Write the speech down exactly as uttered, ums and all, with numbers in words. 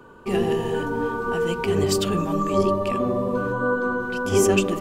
Euh, avec un instrument de musique. Le tissage de